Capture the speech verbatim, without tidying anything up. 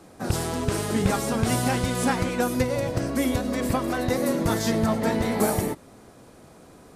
Vi har som lika i tager med, vi er med family, marching up anywhere.